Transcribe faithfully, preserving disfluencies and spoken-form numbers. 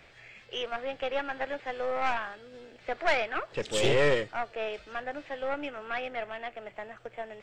Y más bien quería mandarle un saludo a... ¿Se puede, no? Se puede. Ok, mandar un saludo a mi mamá y a mi hermana que me están escuchando en